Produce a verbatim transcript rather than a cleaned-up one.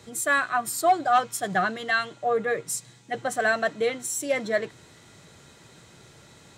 Isa ang sold out sa dami ng orders. Nagpasalamat din si Angelica